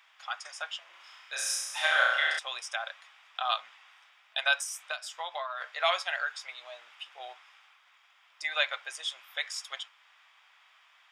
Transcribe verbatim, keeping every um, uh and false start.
content section, this header up here is totally static. Um, and that's that scroll bar, it always kind of irks me when people do like a position fixed, which